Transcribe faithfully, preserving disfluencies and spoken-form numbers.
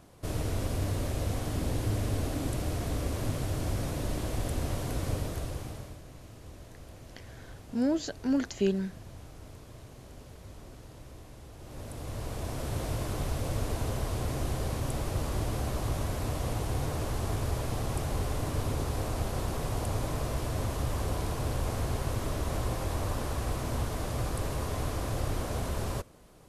Муз мультфильм.